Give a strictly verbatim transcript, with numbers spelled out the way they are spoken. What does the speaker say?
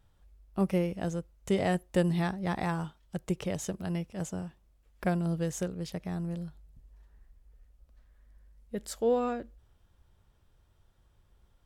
okay, altså det er den her, jeg er, og det kan jeg simpelthen ikke altså gøre noget ved selv, hvis jeg gerne vil. Jeg tror,